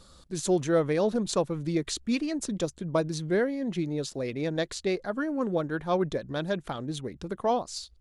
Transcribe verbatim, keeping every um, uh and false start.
The soldier availed himself of the expedient suggested by this very ingenious lady, and next day everyone wondered how a dead man had found his way to the cross.